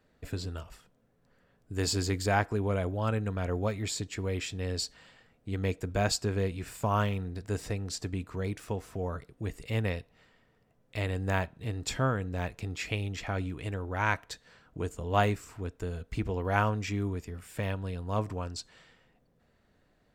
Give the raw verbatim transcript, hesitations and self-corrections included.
Enough is enough. This is exactly what I wanted, no matter what your situation is. You make the best of it. You find the things to be grateful for within it. And in that, in turn, that can change how you interact with the life, with the people around you, with your family and loved ones.